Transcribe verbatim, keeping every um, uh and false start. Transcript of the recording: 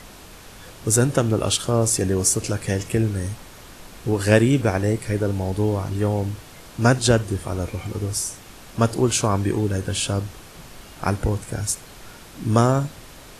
وإذا أنت من الأشخاص يلي وصلت لك هاي الكلمة وغريب عليك هيدا الموضوع اليوم، ما تجدف على الروح القدس، ما تقول شو عم بيقول هيدا الشاب على البودكاست، ما